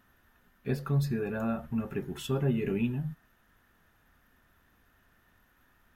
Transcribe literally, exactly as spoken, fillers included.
Es considerada una precursora y heroína.